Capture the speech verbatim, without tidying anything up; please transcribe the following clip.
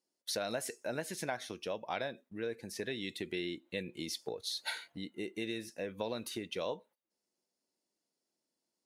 So unless unless it's an actual job, I don't really consider you to be in esports. It, it is a volunteer job.